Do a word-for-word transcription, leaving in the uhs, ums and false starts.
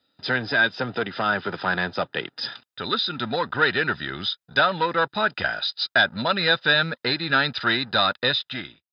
Turns at seven thirty-five with a finance update. To listen to more great interviews, download our podcasts at money f m eight nine three dot s g.